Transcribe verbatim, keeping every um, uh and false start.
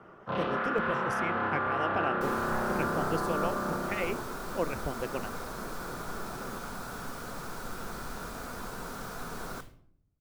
donde tú le puedes decir a cada aparato, responde solo OK o responde con algo.